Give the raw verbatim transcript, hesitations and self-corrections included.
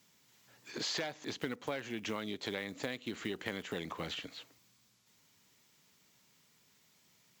Seth, it's been a pleasure to join you today, and thank you for your penetrating questions.